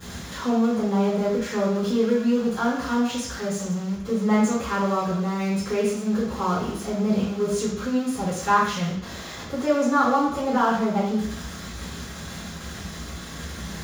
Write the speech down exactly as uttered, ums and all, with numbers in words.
Homeward the night of their betrothal, he had reviewed with unconscious criticism his mental catalogue of Marian's graces and good qualities, admitting, with supreme satisfaction, that there was not one thing about her that he